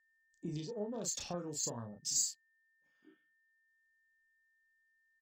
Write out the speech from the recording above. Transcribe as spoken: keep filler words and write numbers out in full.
It is almost total silence.